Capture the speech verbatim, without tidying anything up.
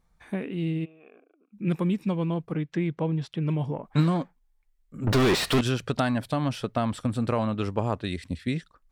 і непомітно воно пройти повністю не могло. Ну, дивись, тут же ж питання в тому, що там сконцентровано дуже багато їхніх військ.